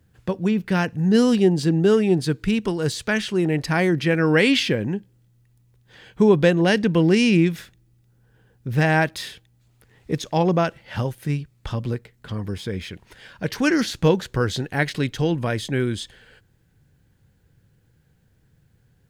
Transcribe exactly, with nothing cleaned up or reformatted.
But we've got millions and millions of people, especially an entire generation, who have been led to believe that it's all about healthy public conversation. A Twitter spokesperson actually told Vice News,